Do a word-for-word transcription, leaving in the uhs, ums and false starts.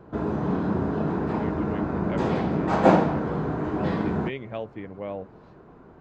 How you're doing, everything. Healthy, being healthy and well.